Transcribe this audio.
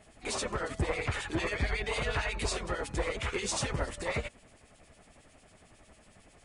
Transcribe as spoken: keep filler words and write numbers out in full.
It's your birthday. Live every day like it's your birthday. It's your birthday.